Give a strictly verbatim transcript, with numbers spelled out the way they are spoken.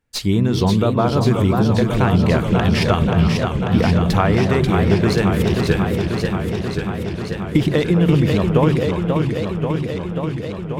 jene sonderbare Bewegung der Kleingärtner entstanden, die einen Teil der Erde besänftigte. Ich erinnere mich noch deutlich,